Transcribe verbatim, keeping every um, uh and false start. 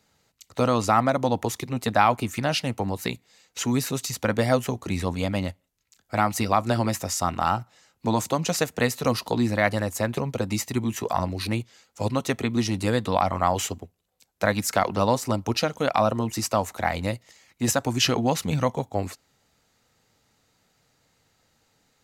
ktorého zámer bolo poskytnutie dávky finančnej pomoci v súvislosti s prebiehajúcou krízou v Jemene. V rámci hlavného mesta Saná bolo v tom čase v priestoroch školy zriadené centrum pre distribúciu almužny v hodnote približne deväť dolárov na osobu. Tragická udalosť len podčiarkuje alarmujúci stav v krajine, kde sa po vyše ôsmich rokoch konfliktu